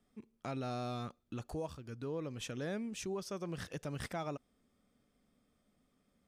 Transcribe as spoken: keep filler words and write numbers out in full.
על הלקוח הגדול, המשלם, שהוא עשה את המחקר על